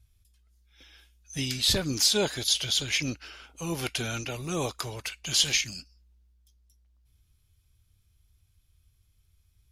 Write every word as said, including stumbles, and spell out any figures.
The Seventh Circuit's decision overturned a lower court decision.